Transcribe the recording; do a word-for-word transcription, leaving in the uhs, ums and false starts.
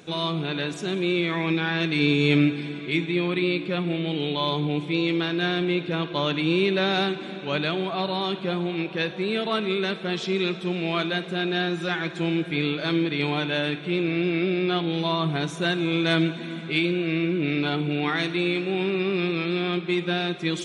الله لسميع عليم إذ يريكهم الله في منامك قليلا ولو أراكهم كثيرا لفشلتم ولتنازعتم في الأمر ولكن الله سلم إنه عليم بذات